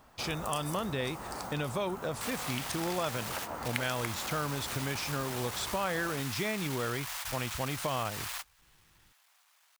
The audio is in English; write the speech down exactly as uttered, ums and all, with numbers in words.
On Monday in a vote of fifty to eleven. O'Malley's term as commissioner will expire in January twenty twenty-five.